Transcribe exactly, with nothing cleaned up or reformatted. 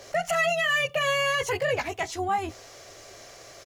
ก็ใช่ไงแกฉันก็เลยอยากให้แกช่วย